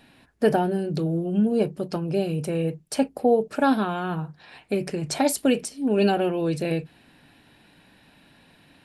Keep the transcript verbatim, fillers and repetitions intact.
근데 나는 너무 예뻤던 게 이제 체코 프라하의 그 찰스 브릿지 우리나라로 이제